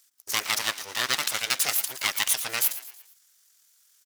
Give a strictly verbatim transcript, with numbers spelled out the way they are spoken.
Sein Vater war Bruder des Klarinettistes Bert Saxophonist.